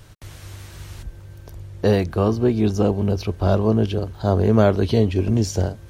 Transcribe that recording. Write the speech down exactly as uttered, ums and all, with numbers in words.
گاز بگیر زبونت رو پروانه جان، همه مردا که اینجوری نیستن.